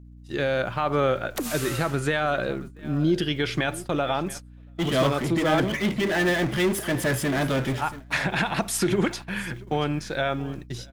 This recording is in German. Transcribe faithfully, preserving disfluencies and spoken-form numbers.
Ich äh, habe, also ich habe sehr äh, niedrige Schmerztoleranz. Ich auch. Ich bin, eine, ich bin eine, eine Prinzprinzessin, eindeutig. A absolut. Und ähm, ich